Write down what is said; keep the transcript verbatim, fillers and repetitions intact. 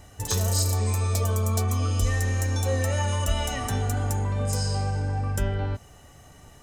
Just beyond the evidence.